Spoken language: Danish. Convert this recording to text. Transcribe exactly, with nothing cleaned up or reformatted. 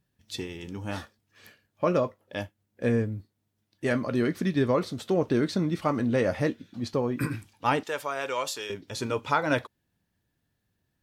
til nu her. Hold op. Ja. Øhm, jamen, og det er jo ikke, fordi det er voldsomt stort. Det er jo ikke sådan ligefrem en lagerhal, vi står i. Nej, derfor er det også, øh, altså når pakkerne er